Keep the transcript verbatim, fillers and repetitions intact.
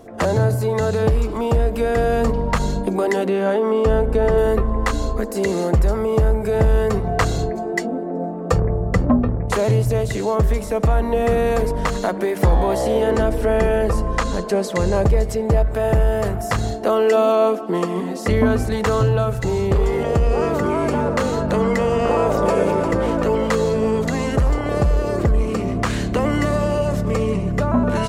En als die nou they hate me again, ik ben nou they hide me again. What do you want, tell me again? Shawty said she won't fix up her nails. I pay for bossy and her friends. I just wanna get in their pants. Don't love me, seriously don't love me. Don't love me, don't love me, don't love me, don't love me.